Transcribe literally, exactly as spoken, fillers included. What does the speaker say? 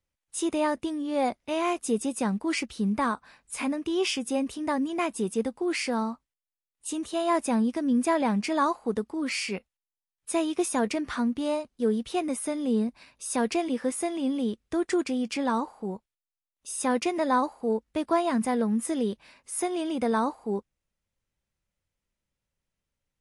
记得要订阅 A I 姐姐讲故事频道，才能第一时间听到妮娜姐姐的故事哦。今天要讲一个名叫两只老虎的故事。在一个小镇旁边有一片的森林，小镇里和森林里都住着一只老虎。小镇的老虎被关养在笼子里，森林里的老虎